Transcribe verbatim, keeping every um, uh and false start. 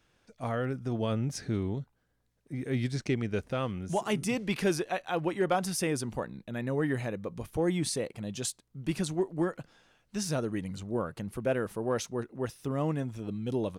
are the ones who... You just gave me the thumbs. Well, I did because I, I, what you're about to say is important, and I know where you're headed. But before you say it, can I just because we're we're this is how the readings work, and for better or for worse, we're we're thrown into the middle of